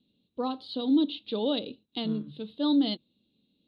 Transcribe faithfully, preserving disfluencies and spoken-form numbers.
brought so much joy and mm. fulfillment